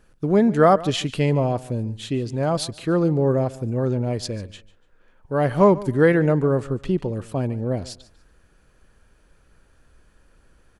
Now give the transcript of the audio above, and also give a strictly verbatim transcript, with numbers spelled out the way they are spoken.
The wind dropped as she came off, and she is now securely moored off the northern ice edge, where I hope the greater number of her people are finding rest.